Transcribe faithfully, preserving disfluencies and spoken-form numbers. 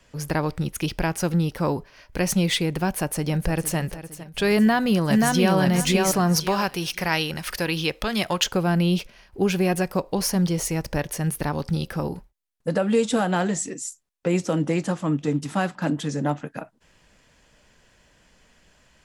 zdravotníckych pracovníkov, presnejšie dvadsaťsedem percent, čo je na míle vzdialené číslam z bohatých krajín, v ktorých je plne očkovaných už viac ako osemdesiat percent zdravotníkov. The W H O analysis based on data from twenty-five countries in Africa